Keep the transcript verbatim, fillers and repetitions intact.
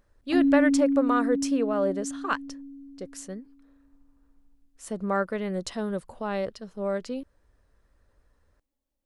"You had better take Mamma her tea while it is hot, Dixon," said Margaret in a tone of quiet authority.